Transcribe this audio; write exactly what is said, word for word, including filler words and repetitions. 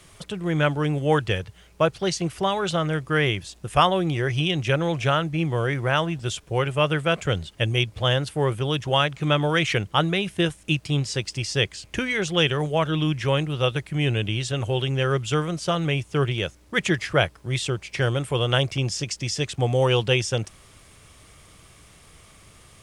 remembering war dead by placing flowers on their graves. The following year, he and General John B. Murray rallied the support of other veterans and made plans for a village-wide commemoration on May fifth, eighteen sixty-six. Two years later, Waterloo joined with other communities in holding their observance on May thirtieth. Richard Schreck, research chairman for the nineteen sixty-six Memorial Day Centennial